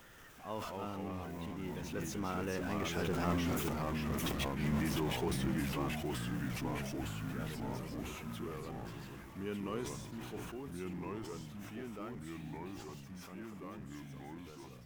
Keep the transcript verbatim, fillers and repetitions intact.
Auch an die, die das letzte Mal alle eingeschaltet haben. Die so großzügig waren, großzügig waren, großzügig waren, zu hören. Mir ein neues Mikrofon, mir ein neues, vielen Dank, mir ein neues, vielen Dank.